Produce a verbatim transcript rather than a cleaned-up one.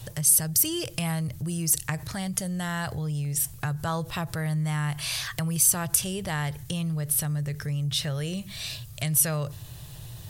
a subsie, and we use eggplant in that. We'll use a bell pepper in that, and we saute that in with some of the green chili. And so